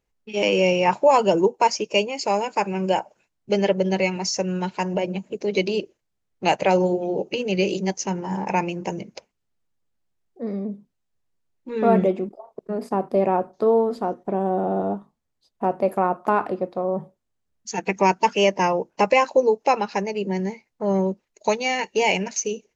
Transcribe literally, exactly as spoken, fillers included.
Iya, iya, iya. Aku agak lupa sih. Kayaknya soalnya karena nggak bener-bener yang mesen makan banyak itu. Jadi nggak terlalu ini deh inget sama Raminten itu. Hmm. Oh, ada Hmm. juga eh, sate ratu, sate, sate kelata gitu. Sate kelatak ya tahu. Tapi aku lupa makannya di mana. Oh, pokoknya ya enak sih.